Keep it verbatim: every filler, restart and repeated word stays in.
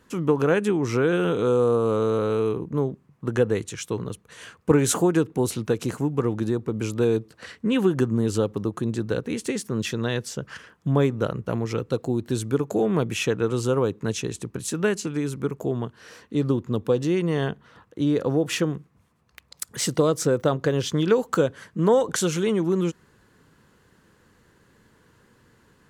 В Белграде уже, э, ну, догадайтесь, что у нас происходит после таких выборов, где побеждают невыгодные Западу кандидаты. Естественно, начинается Майдан. Там уже атакуют избирком, обещали разорвать на части председателя избиркома, идут нападения. И, в общем, ситуация там, конечно, нелегкая, но, к сожалению, вынуждена.